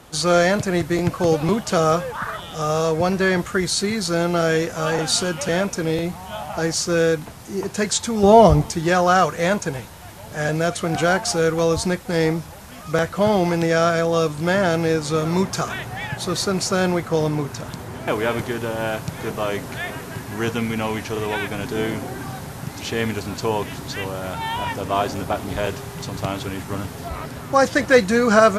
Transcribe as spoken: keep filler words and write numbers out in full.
Uh, Anthony being called Muta, uh, one day in preseason, I, I said to Anthony, I said, it takes too long to yell out Anthony. And that's when Jack said, well, his nickname back home in the Isle of Man is uh, Muta. So since then, we call him Muta. Yeah, we have a good, uh, good like rhythm. We know each other what we're going to do. It's a shame he doesn't talk, so uh, I have to have eyes in the back of my head sometimes when he's running. Well, I think they do have